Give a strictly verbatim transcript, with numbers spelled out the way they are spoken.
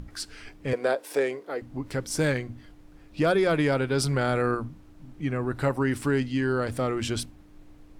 And that thing, I kept saying, yada, yada, yada, doesn't matter. You know, recovery for a year, I thought it was just